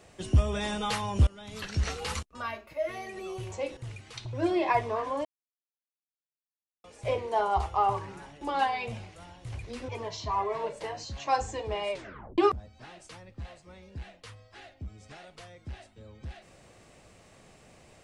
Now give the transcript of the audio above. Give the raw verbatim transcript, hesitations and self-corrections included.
My curly take. Really, I normally in the um my in the shower with this. Trust me. You know,